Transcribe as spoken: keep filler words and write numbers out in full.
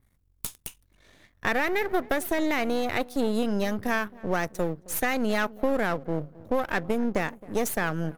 A ranar babbar sallah ne ake yin yanka, wato saniya ko rago ko abin da ya samu